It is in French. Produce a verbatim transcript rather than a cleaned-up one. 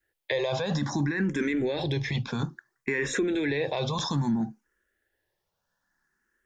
Elle avait des problèmes de mémoire depuis peu, et elle somnolait à d'autres moments.